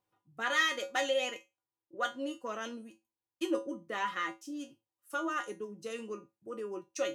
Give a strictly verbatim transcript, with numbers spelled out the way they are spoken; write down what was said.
barade ɓalere wadni ko ranwi ina udda ha tiiɗi fawa e dow jaygol boɗewol coy.